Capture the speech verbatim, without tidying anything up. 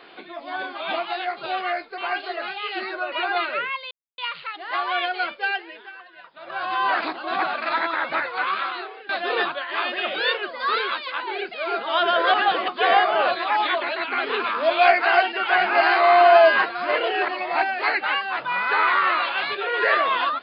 اتفضل يا اخويا انت ما عندك سيب الجمال. يا حبيبي يلا استني. والله ما عندك